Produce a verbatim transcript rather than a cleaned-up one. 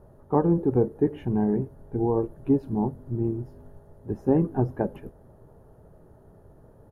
According to the dictionary, the word "gizmo" means "the same as gadget".